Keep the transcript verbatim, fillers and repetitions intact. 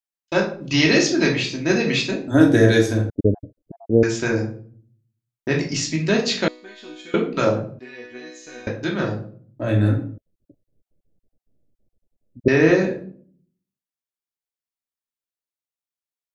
Sen D R S mi demiştin? Ne demiştin? Ha, D R S. D R S. Yani isminden çıkartmaya çalışıyorum da. D R S değil mi? Aynen. D